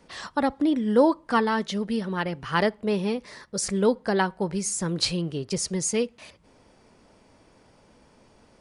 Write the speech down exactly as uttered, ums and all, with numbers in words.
और अपनी लोक कला जो भी हमारे भारत में है उस लोक कला को भी समझेंगे, जिसमें से